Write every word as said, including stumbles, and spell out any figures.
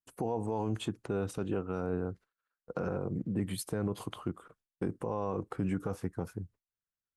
pour avoir une petite, euh, c'est-à-dire euh, euh, déguster un autre truc. Et pas que du café café.